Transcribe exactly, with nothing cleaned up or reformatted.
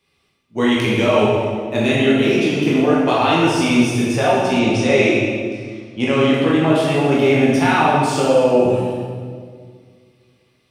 where you can go, and then your agent can work behind the scenes to tell teams, hey, you know, you're pretty much the only game in town, so